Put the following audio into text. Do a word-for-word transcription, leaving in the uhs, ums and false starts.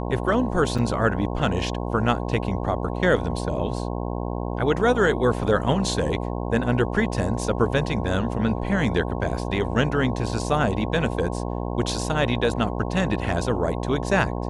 If grown persons are to be punished for not taking proper care of themselves, I would rather it were for their own sake than under pretense of preventing them from impairing their capacity of rendering to society benefits which society does not pretend it has a right to exact.